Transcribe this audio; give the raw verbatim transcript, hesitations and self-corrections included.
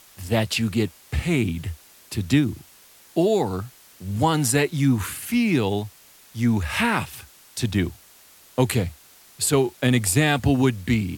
that you get paid to do, or ones that you feel you have to do. Okay, so an example would be